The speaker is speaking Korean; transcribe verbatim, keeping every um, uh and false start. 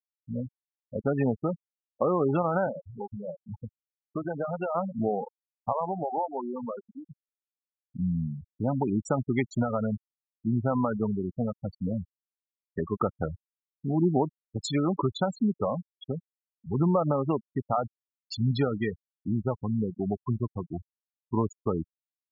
네. 아, 잘 지냈어? 아유, 예전에, 뭐, 그냥, 소주 한잔 하자. 뭐, 밥 한번 먹어. 뭐, 이런 말들이. 음, 그냥 뭐, 일상 속에 지나가는 인사말 정도로 생각하시면 될 것 같아요. 우리 뭐, 대체적으로 그렇지 않습니까? 그렇죠? 모든 만나서 어떻게 다 진지하게 인사 건네고, 뭐, 분석하고, 그럴 수가 있,